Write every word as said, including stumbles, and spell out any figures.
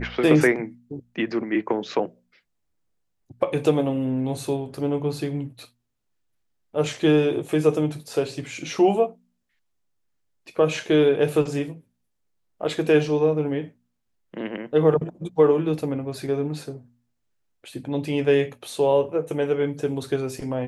As pessoas Sim, conseguem sim. ir dormir com o som. Pá, eu também não, não sou, também não consigo muito. Acho que foi exatamente o que disseste, tipo, chu- chuva, tipo, acho que é fazível. Acho que até ajuda a dormir. Uhum. Agora, muito barulho eu também não consigo adormecer. Mas, tipo, não tinha ideia que o pessoal eh, também deve meter músicas assim mais